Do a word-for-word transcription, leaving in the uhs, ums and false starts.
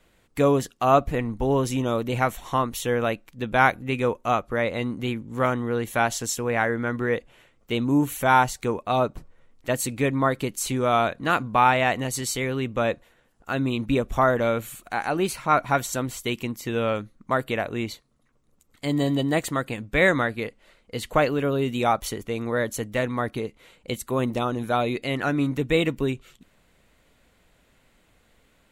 goes up, and bulls, you know, they have humps, or like the back, they go up, right? And they run really fast. That's the way I remember it. They move fast, go up. That's a good market to uh, not buy at necessarily, but I mean, be a part of, at least ha- have some stake into the market at least. And then the next market, bear market, is quite literally the opposite thing, where it's a dead market. It's going down in value. And I mean, debatably,